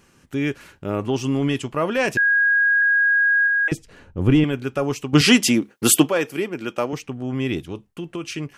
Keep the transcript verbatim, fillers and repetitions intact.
Ты должен уметь управлять. Есть время для того, чтобы жить, и наступает время для того, чтобы умереть. Вот тут очень